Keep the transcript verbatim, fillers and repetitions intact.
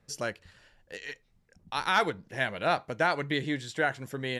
Like, it, I would ham it up, but that would be a huge distraction for me.